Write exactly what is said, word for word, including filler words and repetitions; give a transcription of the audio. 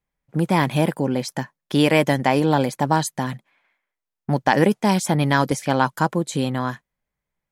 mitään herkullista, kiireetöntä illallista vastaan, mutta yrittäessäni nautiskella cappuccinoa